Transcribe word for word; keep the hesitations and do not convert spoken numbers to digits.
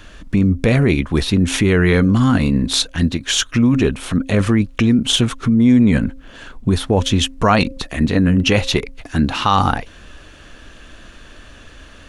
been buried with inferior minds and excluded from every glimpse of communion with what is bright and energetic and high.